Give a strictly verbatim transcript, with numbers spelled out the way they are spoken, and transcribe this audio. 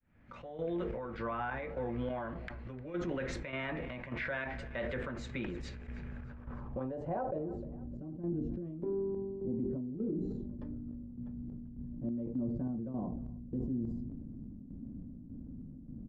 Cold or dry or warm, the woods will expand and contract at different speeds. When this happens, sometimes the string will become loose and make no sound at all. This is